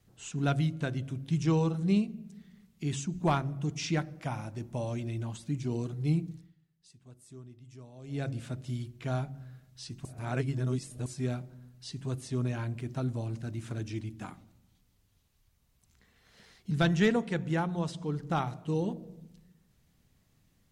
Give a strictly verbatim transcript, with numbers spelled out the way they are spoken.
sulla vita di tutti i giorni e su quanto ci accade poi nei nostri giorni, situazioni di gioia, di fatica, situazioni di noia, situazione anche talvolta di fragilità. Il Vangelo che abbiamo ascoltato